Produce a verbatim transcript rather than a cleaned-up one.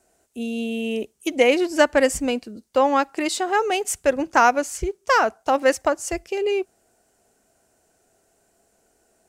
E, e desde o desaparecimento do Tom, a Christian realmente se perguntava se, tá, talvez pode ser que ele